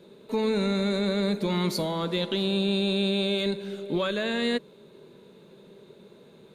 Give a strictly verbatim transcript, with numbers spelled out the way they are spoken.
كنتم صادقين ولا